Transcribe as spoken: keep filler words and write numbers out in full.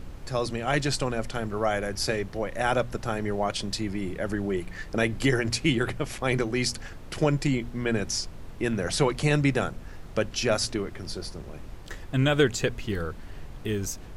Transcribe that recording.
tells me I just don't have time to ride, I'd say, boy, add up the time you're watching T V every week, and I guarantee you're going to find at least twenty minutes in there. So it can be done, but just do it consistently. Another tip here is